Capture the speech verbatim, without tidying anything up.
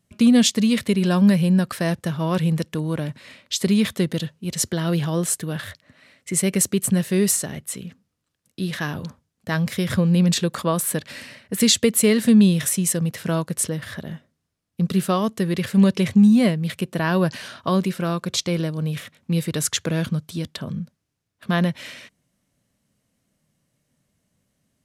Martina streicht ihre langen, henna gefärbten Haare hinter die Ohren, streicht über ihr blaues Halstuch. Sie sei ein bisschen nervös, sagt sie. Ich auch, denke ich und nehme einen Schluck Wasser. Es ist speziell für mich, sie so mit Fragen zu löchern. Im Privaten würde ich vermutlich nie mich getrauen, all die Fragen zu stellen, die ich mir für das Gespräch notiert habe. Ich meine,